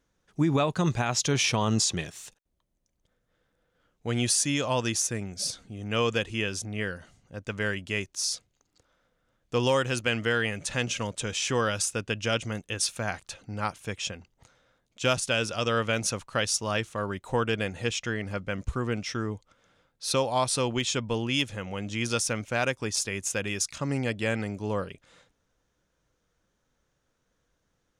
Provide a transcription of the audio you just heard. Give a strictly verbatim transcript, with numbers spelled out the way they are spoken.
We welcome Pastor Sean Smith. When you see all these things, you know that he is near, at the very gates. The Lord has been very intentional to assure us that the judgment is fact, not fiction. Just as other events of Christ's life are recorded in history and have been proven true, so also we should believe him when Jesus emphatically states that he is coming again in glory.